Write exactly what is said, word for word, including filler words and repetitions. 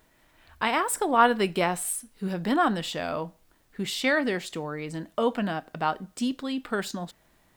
I ask a lot of the guests who have been on the show, who share their stories and open up about deeply personal